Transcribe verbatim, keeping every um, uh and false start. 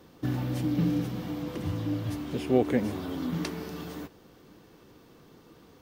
Just walking